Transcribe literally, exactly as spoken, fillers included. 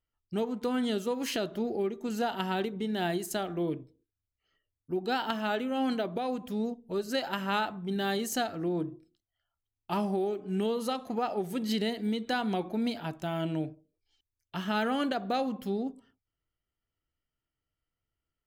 n'obutonyezo bushatu orikuza ahari binayisa road. Ruga ahari roundabout oze aha binayisa road, aho noza kuba ovugire mita makumi ataano. Aha roundabout